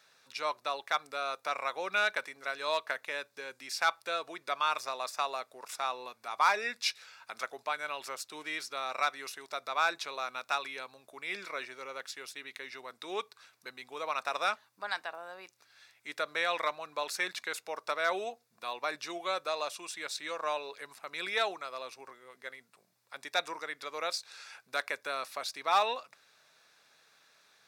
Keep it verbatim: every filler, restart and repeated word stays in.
joc del Camp de Tarragona, que tindrà lloc aquest dissabte vuit de març a la Sala Cursal de Valls. Ens acompanyen els estudis de Ràdio Ciutat de Valls la Natàlia Monconill, regidora d'Acció Cívica i Joventut. Benvinguda, bona tarda. Bona tarda, David. I també el Ramon Balcells, que és portaveu del Valljuga de l'associació Rol en Família, una de les organi... entitats organitzadores d'aquest festival.